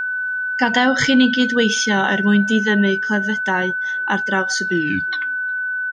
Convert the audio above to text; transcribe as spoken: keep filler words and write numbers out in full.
Gadewch i ni gydweithio er mwyn diddymu clefydau ar draws y byd.